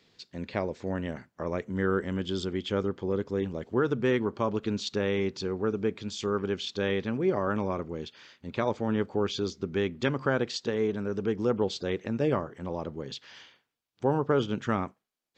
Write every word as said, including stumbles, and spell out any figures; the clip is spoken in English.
and California are like mirror images of each other politically. Like, we're the big Republican state, or we're the big conservative state, and we are in a lot of ways. And California, of course, is the big Democratic state, and they're the big liberal state, and they are in a lot of ways. Former President Trump